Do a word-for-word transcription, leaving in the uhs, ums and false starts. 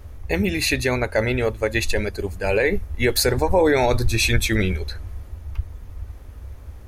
Emil siedział na kamieniu o dwadzieścia metrów dalej i obserwował ją od dziesięciu minut.